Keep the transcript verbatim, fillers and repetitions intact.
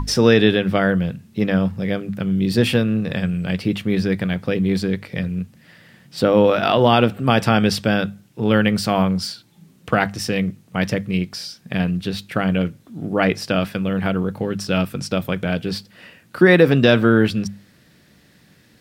isolated environment, you know, like I'm, I'm a musician and I teach music and I play music. And so a lot of my time is spent learning songs, practicing my techniques, and just trying to write stuff and learn how to record stuff and stuff like that. Just creative endeavors. And